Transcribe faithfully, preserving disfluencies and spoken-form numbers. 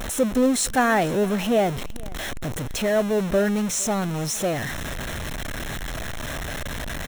the blue sky overhead, but the terrible burning sun was there.